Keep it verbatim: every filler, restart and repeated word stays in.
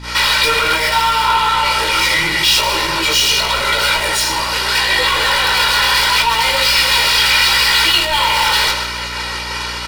对不对呀？小林不就是咱们的孩子吗？孩子，例外。